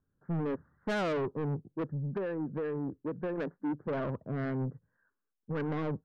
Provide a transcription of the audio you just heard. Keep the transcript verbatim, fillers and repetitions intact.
from this show in with very, very, with very much detail, and where Mag